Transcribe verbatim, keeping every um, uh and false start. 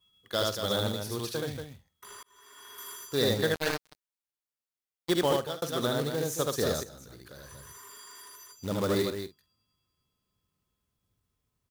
Podcast بنانے کی سوچ رہے ہیں تو اینکر یہ پوڈکاسٹ بنانے کا سب سے آسان طریقہ ہے. نمبر ایک,